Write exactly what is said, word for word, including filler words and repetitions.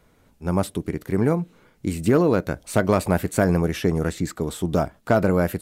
на мосту перед Кремлем и сделал это, согласно официальному решению российского суда, кадровый офицер